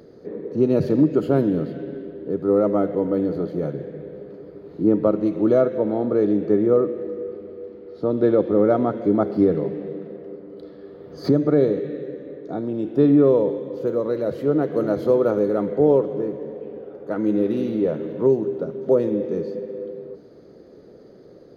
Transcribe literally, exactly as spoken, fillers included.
Tiene hace muchos años el programa de convenios sociales y en particular como hombre del interior son de los programas que más quiero. Siempre al Ministerio se lo relaciona con las obras de gran porte, caminería, rutas, puentes.